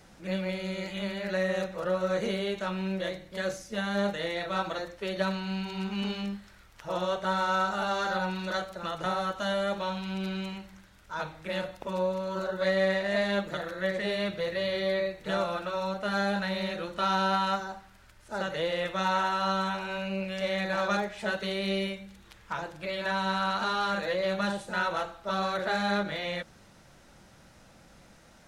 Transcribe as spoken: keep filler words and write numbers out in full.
निमीळे पुरोहितं यज्ञस्य देवमृत्विजम् होतारं रत्नधातवम् अग्निः पूर्वेभिर्ऋषिभिरेभ्यो नूतनैरुता स देवाङ्गेगवक्षति अग्निना रेवश्नवत्पोषमे